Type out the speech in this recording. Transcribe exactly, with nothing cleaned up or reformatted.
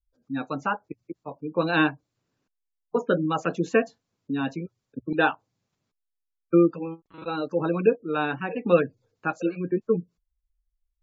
nhà quan sát kinh học Nguyễn Quang A, Boston, Massachusetts, nhà chính trung đạo. Từ Cộng hòa Liên bang Đức là hai khách mời, thạc sĩ Nguyễn Tiến Trung